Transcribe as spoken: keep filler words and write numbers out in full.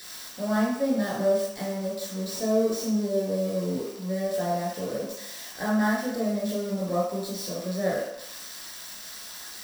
The lines they met with and which were so singularly verified afterwards are matched with their initials in the book, which is still preserved.